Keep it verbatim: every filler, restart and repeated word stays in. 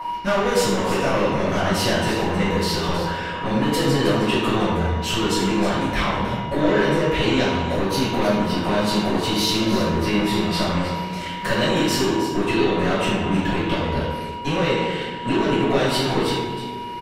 那为什么回到了马来西亚在国内的时候，我们的政治人物就跟我们说的是另外一套呢？国人在培养国际观以及关心国际新闻的这件事情上面，可能也是我觉得我们要去努力推动的。因为如果你不关心国际